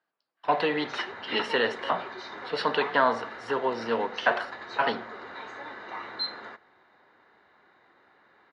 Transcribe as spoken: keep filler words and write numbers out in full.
trente-huit quai Célestin, soixante-quinze zéro zéro quatre, Paris.